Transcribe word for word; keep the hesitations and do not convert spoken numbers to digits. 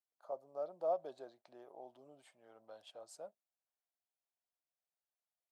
kadınların daha becerikli olduğunu düşünüyorum ben şahsen.